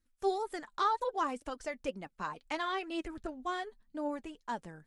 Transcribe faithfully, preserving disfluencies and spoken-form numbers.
Fools and all the wise folks are dignified, and I'm neither the one nor the other.